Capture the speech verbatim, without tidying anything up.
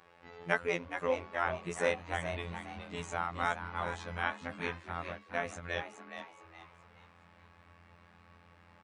นักเรียนโครงการพิเศษแห่งหนึ่งที่สามารถเอาชนะนักเรียนฮาร์วาร์ดได้สำเร็จ